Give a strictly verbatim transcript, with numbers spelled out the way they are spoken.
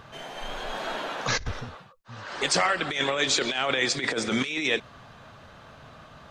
It's hard to be in a relationship nowadays because the media